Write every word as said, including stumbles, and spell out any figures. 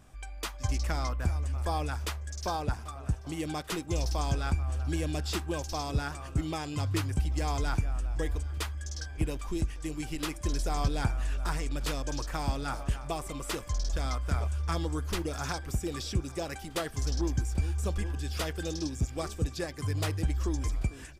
Just get called out, fall out, fall out. Me and my clique, we don't fall out. Me and my chick, we don't fall out. We mindin' our business, keep y'all out. Break up, get up quick, then we hit licks till it's all out. I hate my job, I'ma call out. Boss of myself, child out. I'm a recruiter, a high percentage shooters. Gotta keep rifles and Rugers. Some people just trifling and losers. Watch for the jackets at night, they be cruising.